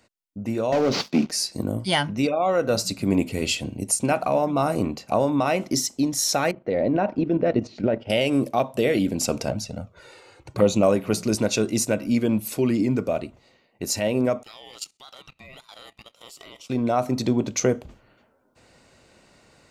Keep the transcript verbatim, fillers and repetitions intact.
The aura speaks, you know? Yeah. The aura does the communication. It's not our mind. Our mind is inside there. And not even that. It's like hanging up there even sometimes, you know? The personality crystal is not, is not even fully in the body. It's hanging up. It has actually nothing to do with the trip.